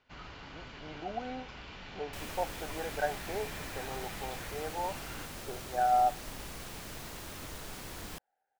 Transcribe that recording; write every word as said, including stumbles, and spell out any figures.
di, di lui non ti posso dire granché perché non lo conoscevo e mi ha